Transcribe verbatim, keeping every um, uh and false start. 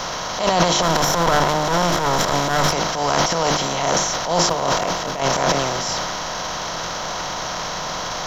In addition, the slowdown in loan growth and market volatility has also affected bank revenues.